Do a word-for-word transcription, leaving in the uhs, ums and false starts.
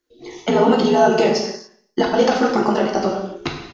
En la bomba equilibrada Vickers, las paletas flotan contra el estator.